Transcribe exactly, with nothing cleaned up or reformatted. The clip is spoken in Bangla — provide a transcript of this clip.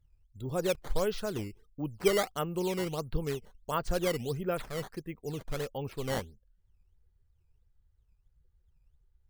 দুহাজার ছয় সালে উজ্জ্বলা আন্দোলনের মাধ্যমে পাঁচ হাজার মহিলা সাংস্কৃতিক অনুষ্ঠানে অংশ নেন।